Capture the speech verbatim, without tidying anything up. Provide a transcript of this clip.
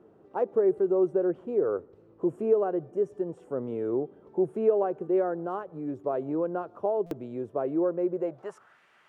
I pray for those that are here who feel at a distance from you, who feel like they are not used by you and not called to be used by you, or maybe they dis